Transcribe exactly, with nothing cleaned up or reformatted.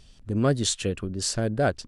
The magistrate will decide that.